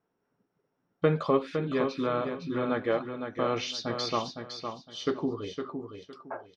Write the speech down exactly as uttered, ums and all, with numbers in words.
Pencroff y attela le naga, page cinq cents, se couvrir.